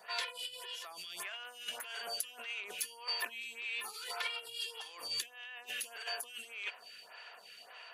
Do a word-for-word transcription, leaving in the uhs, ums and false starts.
சமய கற்பனை போற்றி